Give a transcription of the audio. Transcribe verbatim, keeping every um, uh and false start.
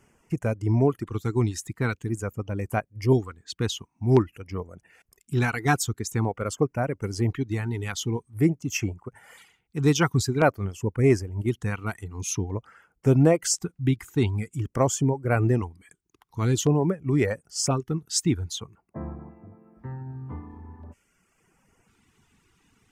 di molti protagonisti caratterizzata dall'età giovane, spesso molto giovane. Il ragazzo che stiamo per ascoltare, per esempio, di anni ne ha solo venticinque ed è già considerato nel suo paese, l'Inghilterra, e non solo, the next big thing, il prossimo grande nome. Qual è il suo nome? Lui è Sultan Stevenson.